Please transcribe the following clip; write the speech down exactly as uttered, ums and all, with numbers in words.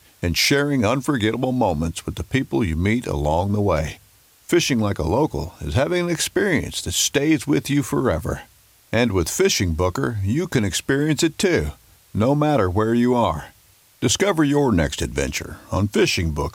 and sharing unforgettable moments with the people you meet along the way. Fishing like a local is having an experience that stays with you forever. And with Fishing Booker, you can experience it too, no matter where you are. Discover your next adventure on Fishing Booker.